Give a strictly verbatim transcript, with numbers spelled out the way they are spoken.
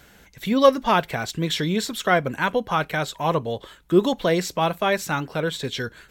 If you love the podcast, make sure you subscribe on Apple Podcasts, Audible, Google Play, Spotify, SoundCloud, or Stitcher